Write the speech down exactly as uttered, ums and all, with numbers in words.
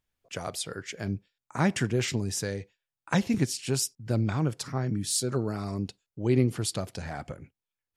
job search. And I traditionally say, I think it's just the amount of time you sit around waiting for stuff to happen.